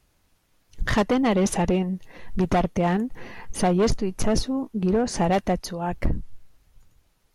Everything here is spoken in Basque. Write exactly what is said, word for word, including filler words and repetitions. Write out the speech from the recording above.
Jaten ari zaren bitartean, saihestu itzazu giro zaratatsuak.